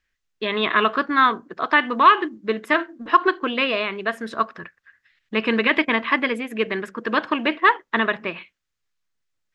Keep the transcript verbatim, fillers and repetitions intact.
يعني علاقتنا اتقطعت ببعض بال بسبب بحُكم الكُلّية يعني بس مش أكتر، لكن بجد كانت حد لذيذ جدًا، بس كنت بادخل بيتها أنا بارتاح.